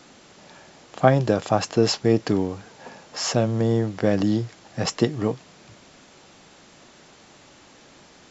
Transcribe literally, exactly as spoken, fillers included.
find the fastest way to Semai Valley Estate Road